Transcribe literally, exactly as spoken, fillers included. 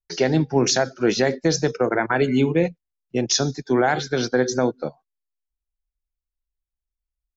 que han impulsat projectes de programari lliure i en són titulars dels drets d'autor.